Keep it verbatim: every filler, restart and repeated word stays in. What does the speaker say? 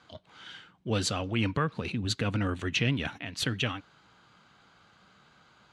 was uh, William Berkeley, who was governor of Virginia, and Sir John